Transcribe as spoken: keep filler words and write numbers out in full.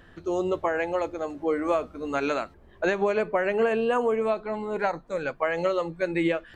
തോന്നുന്ന പഴങ്ങളൊക്കെ നമുക്ക് ഒഴിവാക്കുന്നത് നല്ലതാണ്. അതേപോലെ പഴങ്ങളെല്ലാം ഒഴിവാക്കണം എന്നൊരു അർത്ഥമില്ല. പഴങ്ങൾ നമുക്ക് എന്ത് ചെയ്യാം,